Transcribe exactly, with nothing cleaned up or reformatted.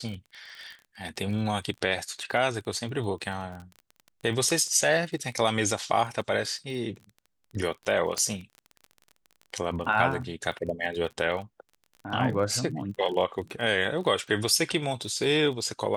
Sim. É, tem um aqui perto de casa que eu sempre vou, que é uma... E aí você se serve, tem aquela mesa farta, parece que de hotel, assim. Aquela bancada Ah, de café da manhã de hotel. ah, eu Aí gosto você muito. coloca o que. É, eu gosto, porque você que monta o seu, você coloca